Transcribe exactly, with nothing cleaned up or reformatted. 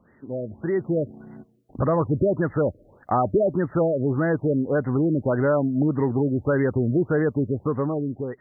встрече, потому что пятница, а пятница, вы знаете, это время, когда мы друг другу советуем. Вы советуете что-то новенькое.